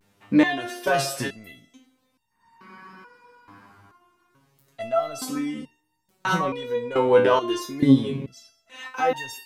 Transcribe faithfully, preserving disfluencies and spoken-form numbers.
manifested me. And honestly, I don't even know what all this means. I just